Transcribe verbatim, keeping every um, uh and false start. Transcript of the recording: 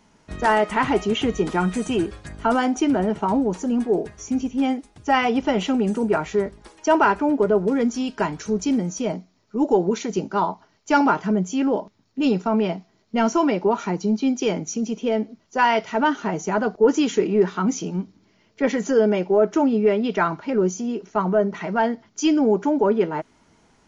在台海局势紧张之际，台湾金门防务司令部星期天在一份声明中表示，将把中国的无人机赶出金门县，如果无视警告，将把它们击落。另一方面，两艘美国海军军舰星期天在台湾海峡的国际水域航行，这是自美国众议院议长佩洛西访问台湾激怒中国以来